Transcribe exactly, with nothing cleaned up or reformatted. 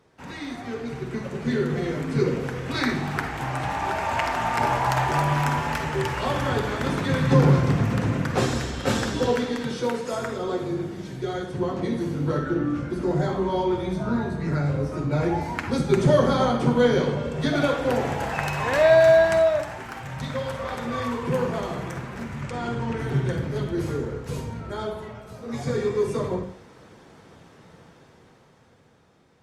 Please give Mister Duke Superior here to us. Please. All right, now let's get it going. Before we get the show started, I'd like to introduce you guys to our music director who's going to handle all of these grooves behind us tonight, Mister Turhan Terrell. Give it up for him. Yeah. He goes by the name of Turhan. You can find him on the internet everywhere. Now, let me tell you a little something.